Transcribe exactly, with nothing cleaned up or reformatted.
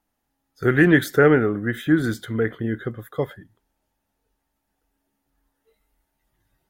The Linux terminal refuses to make me a cup of coffee.